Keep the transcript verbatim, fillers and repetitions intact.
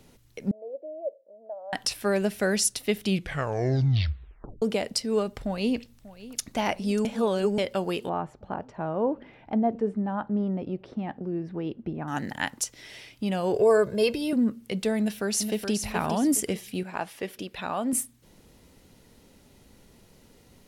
maybe not for the first fifty pounds. You'll get to a point that you hit a weight loss plateau, and that does not mean that you can't lose weight beyond that, you know, or maybe you, during the first fifty pounds, if you have fifty pounds,